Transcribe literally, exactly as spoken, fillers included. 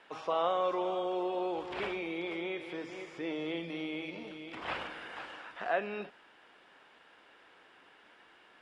صاروا كيف السنين أنت